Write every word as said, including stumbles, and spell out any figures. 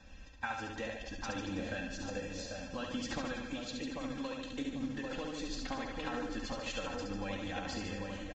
as adept at taking offence as this. Like he's kind of, he's, he's kind of like it, the closest kind of character touchstone to the way he acts here.